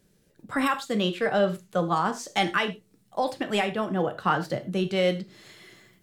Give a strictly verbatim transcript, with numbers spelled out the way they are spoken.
perhaps the nature of the loss. And I ultimately, I don't know what caused it. They did